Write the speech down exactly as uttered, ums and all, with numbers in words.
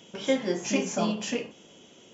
tricksy trick